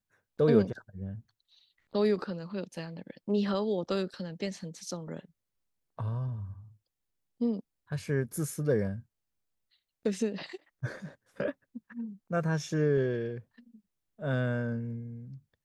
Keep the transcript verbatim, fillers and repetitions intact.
都有这样的人、嗯，都有可能会有这样的人，你和我都有可能变成这种人。哦，嗯，他是自私的人。不是。那他是，嗯，